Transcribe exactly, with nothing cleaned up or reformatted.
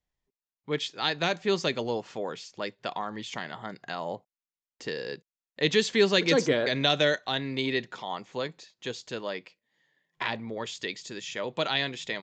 Which I that feels like a little forced, like the army's trying to hunt L to it just feels like Which it's another unneeded conflict just to like add more stakes to the show, but I understand